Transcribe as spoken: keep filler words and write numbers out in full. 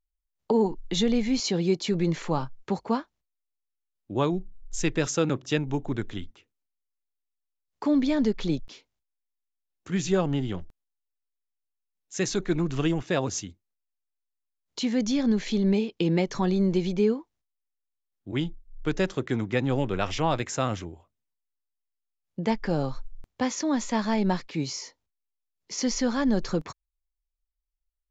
Oh, je l'ai vu sur YouTube une fois. Pourquoi? Waouh, ces personnes obtiennent beaucoup de clics. Combien de clics? Plusieurs millions. C'est ce que nous devrions faire aussi. Tu veux dire nous filmer et mettre en ligne des vidéos? Oui, peut-être que nous gagnerons de l'argent avec ça un jour. D'accord. Passons à Sarah et Marcus. Ce sera notre